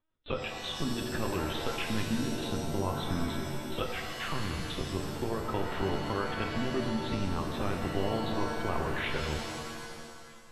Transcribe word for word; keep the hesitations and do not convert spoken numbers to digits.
Such splendid colors, such magnificent blossoms, such triumphs of the floricultural art have never been seen outside the walls of a flower show.